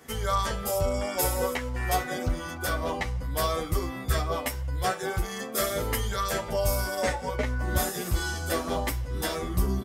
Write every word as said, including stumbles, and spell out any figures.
Mi amor, Margarita, my luna, Margarita, mi amor, Margarita, my luna.